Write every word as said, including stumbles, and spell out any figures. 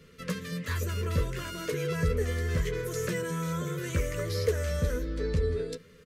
Essa provocava me bater, você não me deixar.